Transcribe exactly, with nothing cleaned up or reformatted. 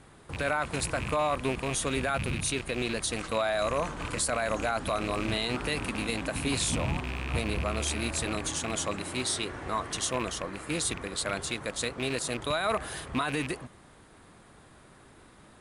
Porterà questo accordo un consolidato di circa millecento euro che sarà erogato annualmente, che diventa fisso. Quindi quando si dice non ci sono soldi fissi, no, ci sono soldi fissi perché saranno circa millecento euro, ma